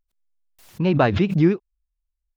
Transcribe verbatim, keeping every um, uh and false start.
Ngay bài viết dưới